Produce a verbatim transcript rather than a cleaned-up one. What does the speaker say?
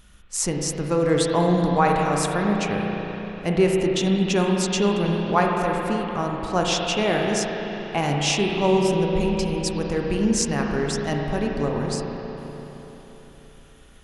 Since the voters own the White House furniture, and if the Jim Jones children wipe their feet on plush chairs and shoot holes in the paintings with their bean snappers and putty blowers,